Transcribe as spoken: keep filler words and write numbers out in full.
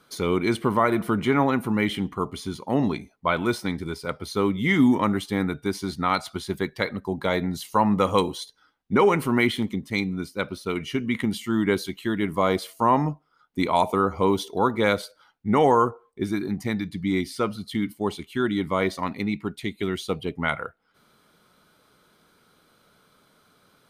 episode is provided for general information purposes only. By listening to this episode, you understand that this is not specific technical guidance from the host. No information contained in this episode should be construed as security advice from the author, host, or guest, nor is it intended to be a substitute for security advice on any particular subject matter.